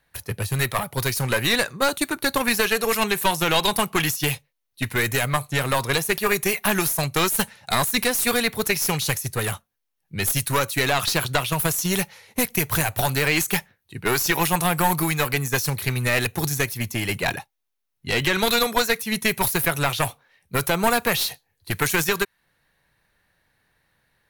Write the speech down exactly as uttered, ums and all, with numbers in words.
T'es passionné par la protection de la ville, bah tu peux peut-être envisager de rejoindre les forces de l'ordre en tant que policier. Tu peux aider à maintenir l'ordre et la sécurité à Los Santos, ainsi qu'assurer les protections de chaque citoyen. Mais si toi tu es à la recherche d'argent facile et que t'es prêt à prendre des risques, tu peux aussi rejoindre un gang ou une organisation criminelle pour des activités illégales. Il y a également de nombreuses activités pour se faire de l'argent, notamment la pêche. Tu peux choisir de...